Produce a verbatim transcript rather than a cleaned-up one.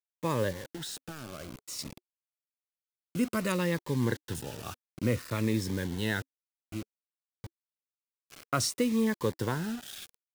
Palé, uspávající. Vypadala jako mrtvola, mechanismem nějaký. A stejně jako tvář,